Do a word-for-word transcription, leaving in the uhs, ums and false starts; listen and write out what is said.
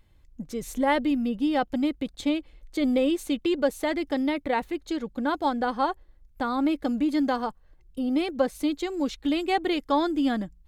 जिसलै बी मिगी अपने पिच्छें चेन्नई सिटी बस्सै दे कन्नै ट्रैफिक च रुकना पौंदा हा तां में कंबी जंदा हा। इ'नें बस्सें च मुश्कलें गै ब्रेकां होंदियां न।